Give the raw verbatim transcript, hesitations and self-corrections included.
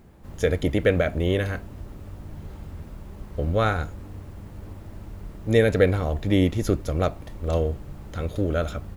เศรษฐกิจที่เป็นแบบนี้นะฮะผมว่านี่น่าจะเป็นทางออกที่ดีที่สุดสำหรับเราทั้งคู่แล้วล่ะครับ